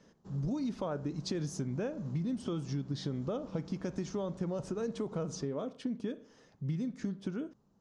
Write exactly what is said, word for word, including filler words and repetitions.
Bu ifade içerisinde bilim sözcüğü dışında hakikate şu an temas eden çok az şey var. Çünkü bilim kültürü